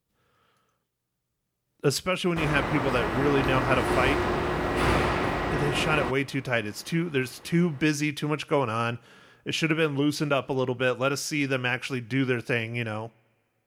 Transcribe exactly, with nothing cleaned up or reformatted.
Especially when you have people that really know how to fight. They shot it way too tight. It's too, there's too busy, too much going on. It should have been loosened up a little bit. Let us see them actually do their thing, you know.